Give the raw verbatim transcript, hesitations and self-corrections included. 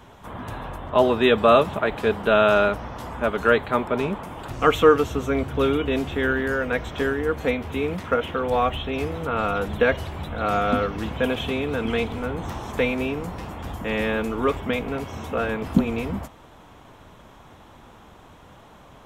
all of the above. I could uh, have a great company. Our services include interior and exterior painting, pressure washing, uh, deck uh, refinishing and maintenance, staining, and roof maintenance uh, and cleaning.